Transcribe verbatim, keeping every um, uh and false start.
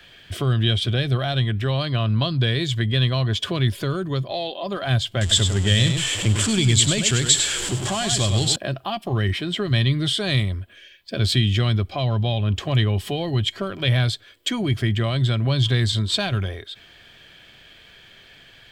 Confirmed yesterday, they're adding a drawing on Mondays beginning August twenty-third with all other aspects of the game, including its matrix, with prize levels and operations remaining the same. Tennessee joined the Powerball in twenty oh four, which currently has two weekly drawings on Wednesdays and Saturdays.